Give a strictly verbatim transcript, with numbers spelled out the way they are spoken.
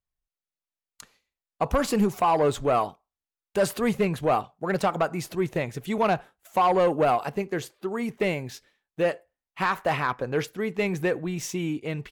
A person who follows well does three things well. We're going to talk about these three things. If you want to follow well, I think there's three things that have to happen. There's three things that we see in